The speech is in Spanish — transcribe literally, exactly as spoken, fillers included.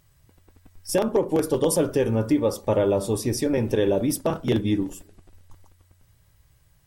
Se han propuesto dos alternativas para la asociación entre la avispa y el virus.